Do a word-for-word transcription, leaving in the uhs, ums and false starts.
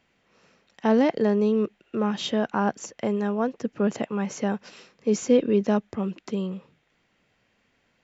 I like learning martial arts and I want to protect myself, he said without prompting.